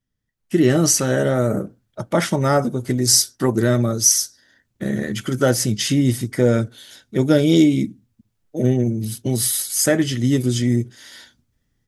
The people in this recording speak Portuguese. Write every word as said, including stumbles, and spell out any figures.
Criança era apaixonado com aqueles programas eh, de curiosidade científica. Eu ganhei uns, uns série de livros